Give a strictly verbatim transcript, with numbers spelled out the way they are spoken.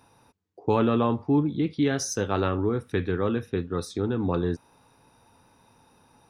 کوالالامپور یکی از سه قلمرو فدرال فدراسیون مالزی است.